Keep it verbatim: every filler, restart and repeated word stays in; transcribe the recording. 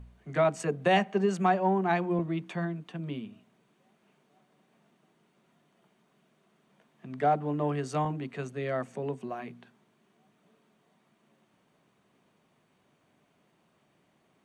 And God said, that that is my own, I will return to me. And God will know his own because they are full of light.